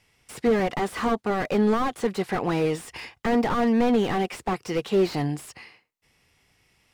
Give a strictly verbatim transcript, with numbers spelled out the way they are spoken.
Spirit as helper in lots of different ways and on many unexpected occasions.